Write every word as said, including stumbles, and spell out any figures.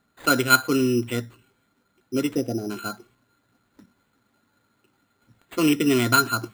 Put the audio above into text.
สวัสดีครับคุณเพชรไม่ได้เจอกันนานนะครับช่วงนี้เป็นยังไงบ้างครับ